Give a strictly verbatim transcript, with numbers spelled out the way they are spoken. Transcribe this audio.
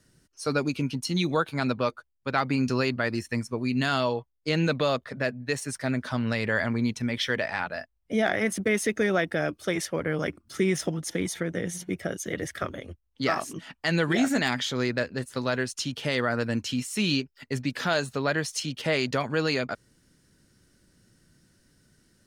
so that we can continue working on the book without being delayed by these things. But we know in the book that this is going to come later and we need to make sure to add it. Yeah, it's basically like a placeholder, like please hold space for this because it is coming. Yes. Um, and the reason yeah. actually that it's the letters T K rather than T C is because the letters T K don't really